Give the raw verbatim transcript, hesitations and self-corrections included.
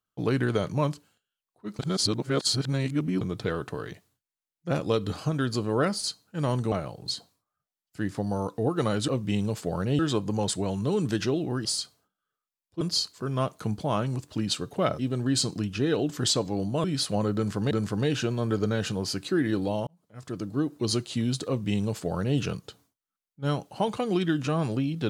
Later that month, quickly in the territory. That led to hundreds of arrests and ongoing trials. Three former organizers of being a foreign agent of the most well-known vigil were police for not complying with police requests. Even recently jailed for several months, police wanted informa- information under the national security law after the group was accused of being a foreign agent. Now, Hong Kong leader John Lee did